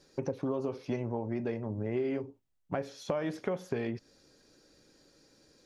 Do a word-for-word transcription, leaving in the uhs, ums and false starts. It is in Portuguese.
muita filosofia envolvida aí no meio, mas só isso que eu sei.